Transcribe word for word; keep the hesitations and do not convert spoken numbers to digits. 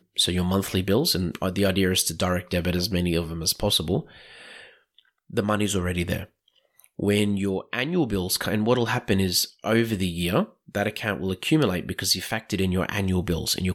so your monthly bills, and the idea is to direct debit as many of them as possible, the money's already there. When your annual bills come, and what will happen is over the year, that account will accumulate because you factored in your annual bills and your